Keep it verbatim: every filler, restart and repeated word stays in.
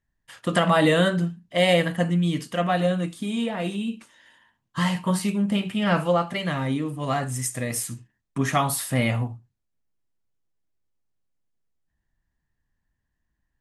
Tô trabalhando, é, na academia, tô trabalhando aqui, aí, ai, consigo um tempinho, ah, vou lá treinar, aí eu vou lá, desestresso, puxar uns ferros.